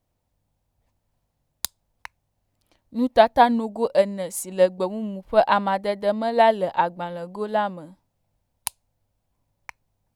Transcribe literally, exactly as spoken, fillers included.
Nutata nogo ene si le gbemumu ƒe amadede me la le agbalẽgo la me.